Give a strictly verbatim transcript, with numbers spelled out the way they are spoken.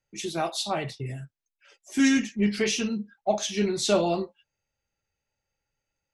which is outside here. Food, nutrition, oxygen, and so on